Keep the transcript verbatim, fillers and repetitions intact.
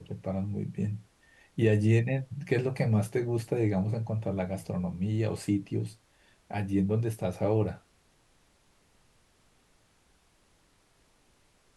preparan muy bien. Y allí, en el- ¿qué es lo que más te gusta, digamos, en cuanto a la gastronomía o sitios, allí en donde estás ahora?